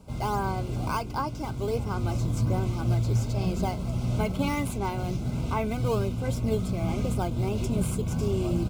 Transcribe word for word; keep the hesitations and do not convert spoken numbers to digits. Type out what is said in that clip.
Um, I, I can't believe how much it's grown, how much it's changed. I, my parents and I, when I remember when we first moved here, I think it was like nineteen sixty,